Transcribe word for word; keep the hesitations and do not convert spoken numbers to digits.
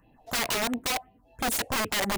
I am that piece of paper in the